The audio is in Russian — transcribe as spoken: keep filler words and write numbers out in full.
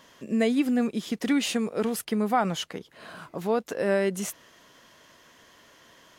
наивным и хитрющим русским Иванушкой. Вот э, действительно